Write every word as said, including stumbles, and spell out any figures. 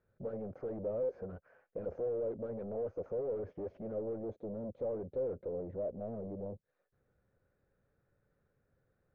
bringing three bucks and a, and a four weight bringing north of four. It's just, you know, we're just in uncharted territories right now, you know.